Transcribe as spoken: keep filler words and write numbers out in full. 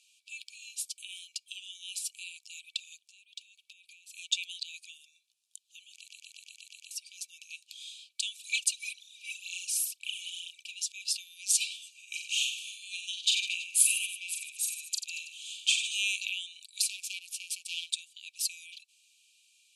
podcast and email us at glad we talk podcast at gmail dot com. I'm really good at this, you guys know that. Don't forget to rate and review us and give us five stars. Truly, um, we're so excited to sit down and do a full episode.